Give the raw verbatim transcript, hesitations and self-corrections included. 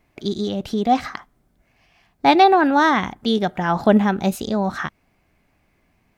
อี อี เอ ที ด้วยค่ะและแน่นอนว่าดีกับเราคนทำ เอส อี โอ ค่ะ